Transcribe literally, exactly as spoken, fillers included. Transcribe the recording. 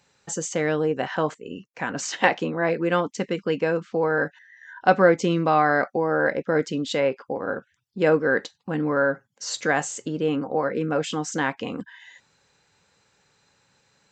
necessarily the healthy kind of snacking, right? We don't typically go for a protein bar or a protein shake or yogurt when we're stress eating or emotional snacking.